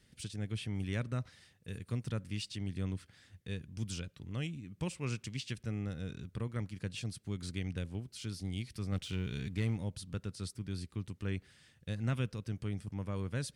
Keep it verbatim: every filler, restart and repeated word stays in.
przecinek osiem miliarda kontra dwieście milionów budżetu. No i poszło rzeczywiście w ten program kilkadziesiąt spółek z game devu, trzy z nich, to znaczy Game Ops, B T C Studios i Cool to Play, nawet o tym poinformowały W E S